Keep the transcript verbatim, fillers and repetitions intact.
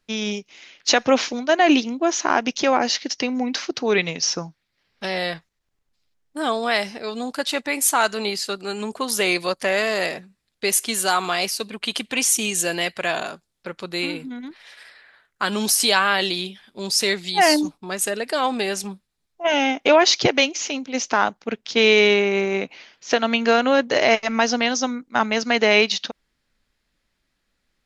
e te aprofunda na língua, sabe? Que eu acho que tu tem muito futuro nisso. É. Não, é, eu nunca tinha pensado nisso, eu nu- nunca usei. Vou até pesquisar mais sobre o que que precisa, né, para para poder Uhum. anunciar ali um serviço. Mas é legal mesmo. É, eu acho que é bem simples, tá? Porque, se eu não me engano, é mais ou menos a a mesma ideia de